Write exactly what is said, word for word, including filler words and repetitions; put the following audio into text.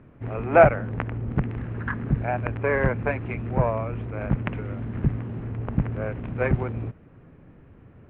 a letter, and that their thinking was that uh, that they wouldn't